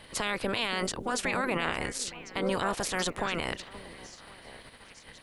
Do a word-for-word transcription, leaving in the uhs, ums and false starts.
Entire command was reorganized and new officers appointed.